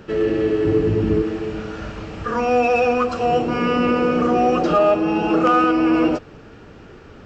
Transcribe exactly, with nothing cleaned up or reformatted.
รู้ทุกข์รู้ธรรมรัน